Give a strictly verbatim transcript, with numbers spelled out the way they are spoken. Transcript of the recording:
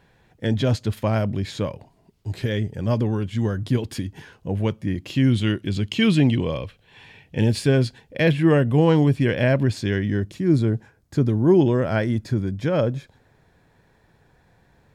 and justifiably so. Okay. In other words, you are guilty of what the accuser is accusing you of. And it says, as you are going with your adversary, your accuser, to the ruler, that is to the judge,